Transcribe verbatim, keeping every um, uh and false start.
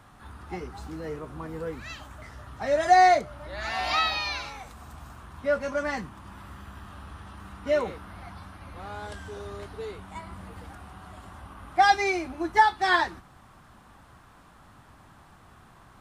Oke, bismillahirrahmanirrahim. Ayo ready? Yes. Kill cameraman. Kill. One, two, three. Kami mengucapkan